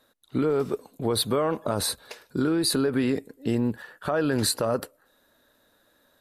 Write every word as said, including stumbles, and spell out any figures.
Loeb was born as Louis Levy in Heiligenstadt.